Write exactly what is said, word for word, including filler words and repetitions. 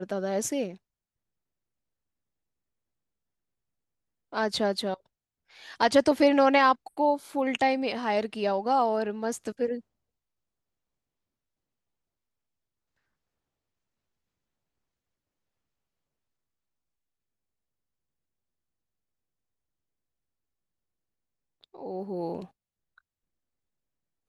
करता था ऐसे। अच्छा अच्छा। अच्छा तो फिर इन्होंने आपको फुल टाइम हायर किया होगा और मस्त फिर। ओहो।